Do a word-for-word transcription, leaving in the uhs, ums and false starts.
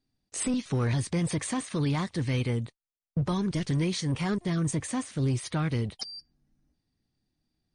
C four has been successfully activated. Bomb detonation countdown successfully started.